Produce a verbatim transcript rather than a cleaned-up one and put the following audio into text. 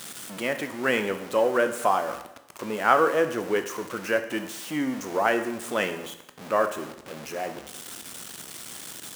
a gigantic ring of dull red fire, from the outer edge of which were projected huge writhing flames, darted and jagged.